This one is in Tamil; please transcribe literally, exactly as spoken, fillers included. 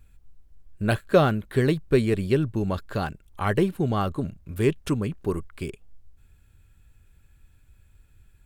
னஃகான் கிளைப்பெயர் இயல்பு மஃகான் அடைவுமாகும் வேற்றுமைப் பொருட்கே.